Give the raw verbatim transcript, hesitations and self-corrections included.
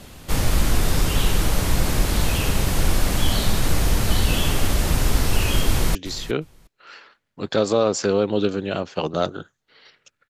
Judicieux. Le Casa, c'est vraiment devenu infernal.